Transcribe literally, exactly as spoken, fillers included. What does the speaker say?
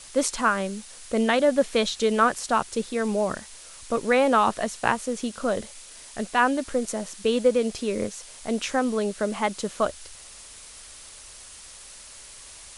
This time, the Knight of the Fish did not stop to hear more, but ran off as fast as he could, and found the princess bathed in tears and trembling from head to foot.